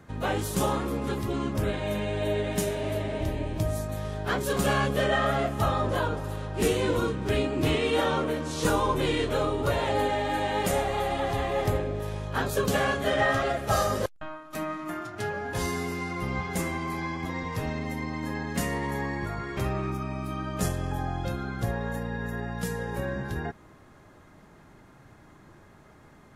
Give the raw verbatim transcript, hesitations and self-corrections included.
By His wonderful grace, I'm so glad that I found out He would bring me out and show me the way. I'm so glad that I found out.